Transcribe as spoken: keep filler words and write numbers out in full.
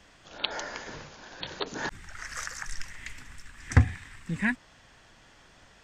你看。